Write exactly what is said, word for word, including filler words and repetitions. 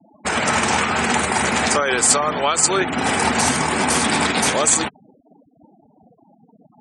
Sorry, his son Wesley. Wesley.